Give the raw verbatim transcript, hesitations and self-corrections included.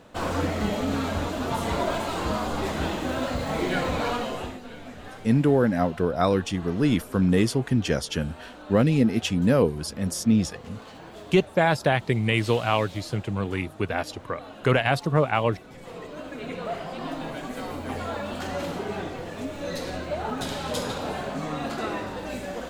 Indoor and outdoor allergy relief from nasal congestion, runny and itchy nose, and sneezing. Get fast-acting nasal allergy symptom relief with Astepro. Go to Astepro Allergy.